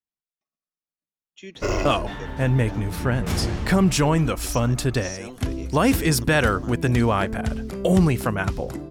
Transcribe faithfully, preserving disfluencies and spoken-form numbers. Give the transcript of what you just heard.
Oh, and make new friends. Come join the fun today. Life is better with the new iPad, only from Apple.